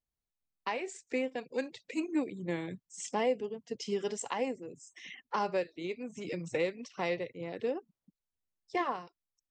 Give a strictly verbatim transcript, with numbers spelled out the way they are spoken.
Eisbären und Pinguine, zwei berühmte Tiere des Eises. Aber leben sie im selben Teil der Erde? Ja,